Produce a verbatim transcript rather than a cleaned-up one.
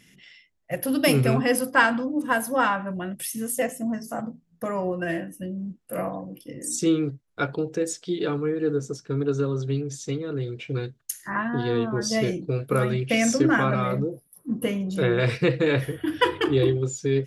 É tudo bem, ter um Uhum. resultado razoável, mas não precisa ser assim um resultado pro, né? Assim, pro, que... Sim, acontece que a maioria dessas câmeras elas vêm sem a lente, né? E aí Ah, olha você aí, compra não a lente entendo nada mesmo. separada. Entendi. É, e aí você